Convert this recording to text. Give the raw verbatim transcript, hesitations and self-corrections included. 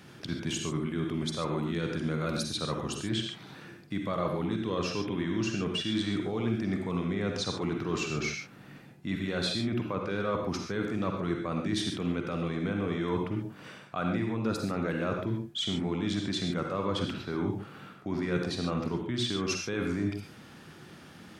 Τρίτης στο βιβλίο του «Μυσταγωγία της Μεγάλης Τεσσαρακοστής», η παραβολή του ασώτου ιού συνοψίζει όλη την οικονομία της απολυτρώσεως. Η βιασύνη του πατέρα που σπέβδει να προϋπαντήσει τον μετανοημένο ιό του, ανοίγοντας την αγκαλιά του, συμβολίζει τη συγκατάβαση του Θεού, που δια της ενανθρωπίσεως σπέβδει